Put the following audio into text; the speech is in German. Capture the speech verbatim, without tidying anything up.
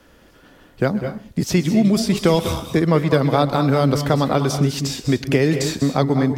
Ja? Die C D U muss sich doch immer wieder im Rat anhören, das kann man alles nicht mit Geld argumentieren.